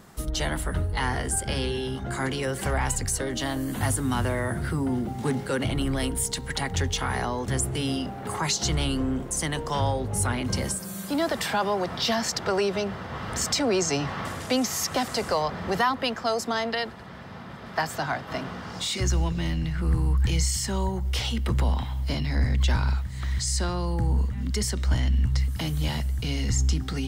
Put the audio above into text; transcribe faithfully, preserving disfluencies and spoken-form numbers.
Jennifer, as a cardiothoracic surgeon, as a mother who would go to any lengths to protect her child, as the questioning, cynical scientist. You know the trouble with just believing? It's too easy. Being skeptical without being closed-minded, that's the hard thing. She is a woman who is so capable in her job, so disciplined, and yet is deeply